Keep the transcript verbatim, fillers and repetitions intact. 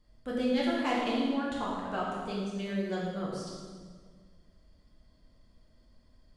But they never had any more talk about the things Mary loved most.